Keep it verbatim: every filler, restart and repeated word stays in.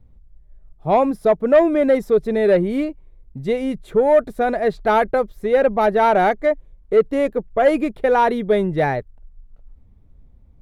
हम सपनहुँ नहि सोचने रही जे ई छोट सन स्टार्टअप शेयर बाजारक एतेक पैघ खेलाड़ी बनि जायत।